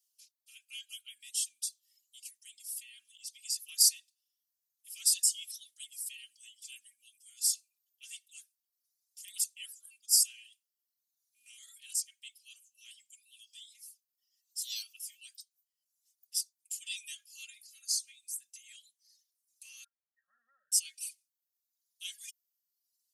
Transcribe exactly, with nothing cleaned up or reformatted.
I, I, I mentioned you can bring your family, is because if I said if I said to you, you can't bring your family, you can only bring one person, I think like pretty much everyone would say no, and that's like a big part of why you wouldn't want to leave. So yeah. I feel like putting that part in kind of sweetens the deal, but it's like I agree.